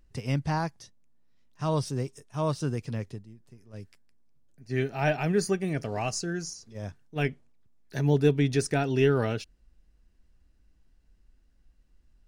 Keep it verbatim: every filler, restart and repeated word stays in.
to Impact. How else are they? How else are they connected? Do you think, like, dude, I, I'm just looking at the rosters. Yeah, like M L W just got Leah Rush.